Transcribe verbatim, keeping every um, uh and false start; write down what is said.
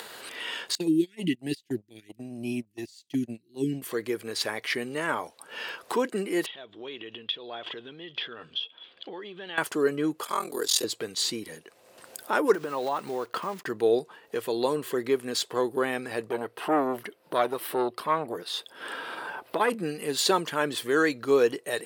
So why did Mister Biden need this student loan forgiveness action now? Couldn't it have waited until after the midterms, or even after a new Congress has been seated? I would have been a lot more comfortable if a loan forgiveness program had been approved by the full Congress. Biden is sometimes very good at